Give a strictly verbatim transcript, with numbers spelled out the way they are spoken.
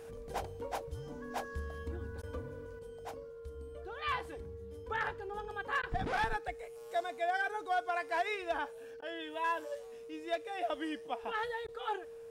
¡Baja, que nos van a matar! Espérate, que, que me quedé agarrado con el paracaídas. Ay, vale. ¿Y si es que hay avispa? ¡Vaya y corre!